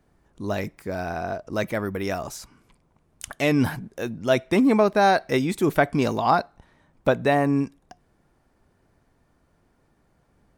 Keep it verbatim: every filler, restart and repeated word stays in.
like uh, like everybody else. And uh, like thinking about that, it used to affect me a lot, but then